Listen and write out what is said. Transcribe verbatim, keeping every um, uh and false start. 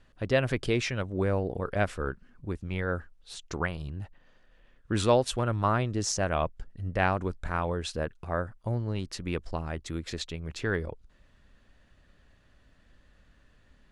Identification of will or effort with mere strain results when a mind is set up, endowed with powers that are only to be applied to existing material.